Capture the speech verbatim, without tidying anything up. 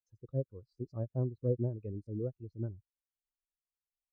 has declared for us, since I have found this brave man again in so miraculous a manner.